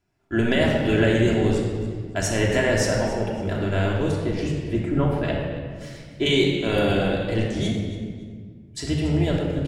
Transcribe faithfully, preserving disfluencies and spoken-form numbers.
le maire de La Île-et-Roses. Ah, ça est allé à sa rencontre, le maire de La Île-et-Roses, qui a juste vécu l'enfer. Et euh, elle dit, c'était une nuit un peu plus